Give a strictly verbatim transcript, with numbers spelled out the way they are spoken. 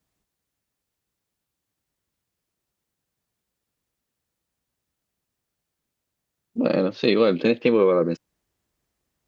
Bueno, sí, igual, tenés tiempo para pensar.